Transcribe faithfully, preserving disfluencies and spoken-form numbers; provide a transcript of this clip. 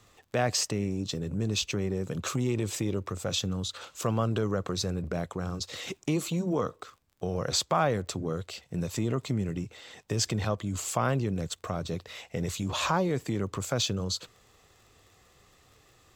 backstage and administrative and creative theater professionals from underrepresented backgrounds. If you work or aspire to work in the theater community, this can help you find your next project. And if you hire theater professionals,